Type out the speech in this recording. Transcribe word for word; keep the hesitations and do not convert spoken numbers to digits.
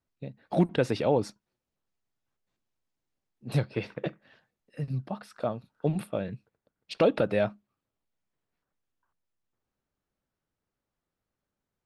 Okay. Ruht er sich aus? Ja, okay. Im Boxkampf umfallen. Stolpert der?